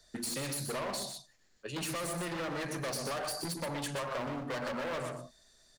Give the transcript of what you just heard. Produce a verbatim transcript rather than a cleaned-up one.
oitocentos graus. A gente faz o nivelamento das placas, principalmente placa um e placa nove,